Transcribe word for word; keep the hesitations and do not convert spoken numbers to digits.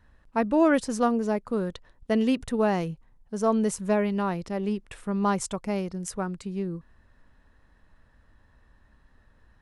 I bore it as long as I could, then leaped away, as on this very night I leaped from my stockade and swam to you.